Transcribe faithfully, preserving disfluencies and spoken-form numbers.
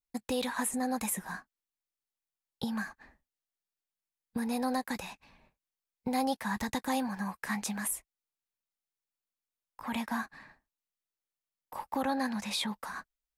っているはずなのですが、今胸の中で何か温かいものを感じます。これが心なのでしょうか。